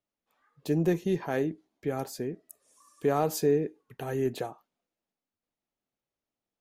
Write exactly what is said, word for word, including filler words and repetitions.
जिंदगी हाय प्यार से, प्यार से बिठाए जा